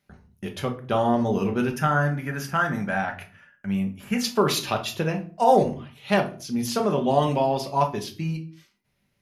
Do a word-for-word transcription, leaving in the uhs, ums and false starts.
It took Dom a little bit of time to get his timing back. I mean, his first touch today, oh my heavens. I mean, some of the long balls off his feet,